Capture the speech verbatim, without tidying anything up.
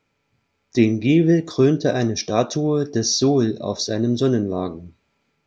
Den Giebel krönte eine Statue des Sol auf seinem Sonnenwagen.